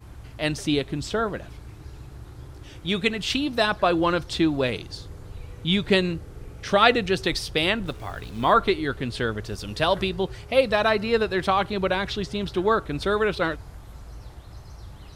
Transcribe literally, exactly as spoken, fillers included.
and see a conservative. You can achieve that by one of two ways. You can try to just expand the party, market your conservatism, tell people, hey, that idea that they're talking about actually seems to work. Conservatives aren't